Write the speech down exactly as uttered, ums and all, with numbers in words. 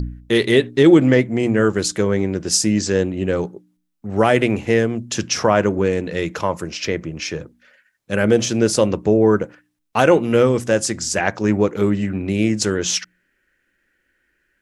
it, it, it would make me nervous going into the season, you know, riding him to try to win a conference championship. And I mentioned this on the board. I don't know if that's exactly what O U needs or is